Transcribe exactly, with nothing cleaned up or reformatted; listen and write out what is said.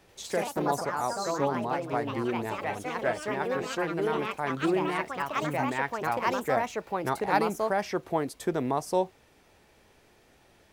stretch the muscle out so much by doing that one stretch. And after a certain amount of time doing that, you've maxed out the stretch. Now, adding pressure points to the muscle